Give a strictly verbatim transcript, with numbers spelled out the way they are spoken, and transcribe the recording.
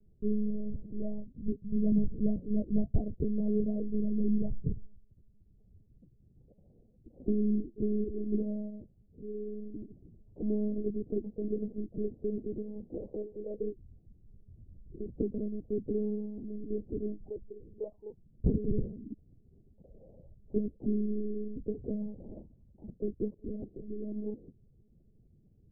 la, digamos, la, la, la parte laboral de la ley. Sí, eh, mira, eh, como les estoy diciendo, nosotros queremos trabajar en la red. Esto para nosotros vendría a ser un costo bajo, porque estos aspectos que hacen, digamos,